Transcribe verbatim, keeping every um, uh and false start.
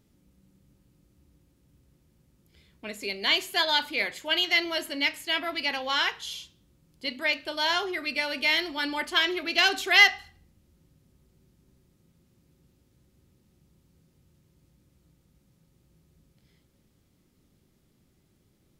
Want to see a nice sell-off here. twenty then was the next number we got to watch. Did break the low. Here we go again. One more time. Here we go. Trip.